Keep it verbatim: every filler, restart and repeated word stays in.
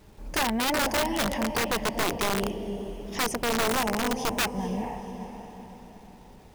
ก่อนหน้านี้ก็ยังเห็นทำตัวปกติดีใครจะไปรู้หรอว่าเราคิดแบบนั้น